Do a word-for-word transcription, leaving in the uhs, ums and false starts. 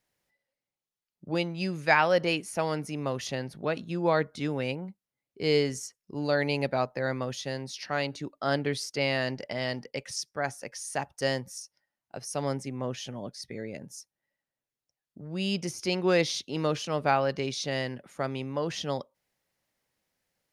When you validate someone's emotions, what you are doing is learning about their emotions, trying to understand and express acceptance of someone's emotional experience. We distinguish emotional validation from emotional